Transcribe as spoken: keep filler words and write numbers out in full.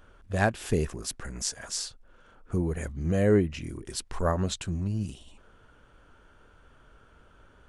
That faithless princess who would have married you is promised to me.